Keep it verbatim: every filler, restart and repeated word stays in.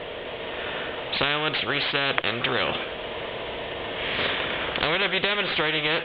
Silence, reset, and drill. I'm going to be demonstrating it